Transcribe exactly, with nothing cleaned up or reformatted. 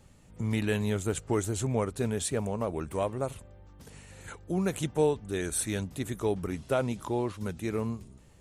Milenios después de su muerte, Nesciamón ha vuelto a hablar. Un equipo de científicos británicos metieron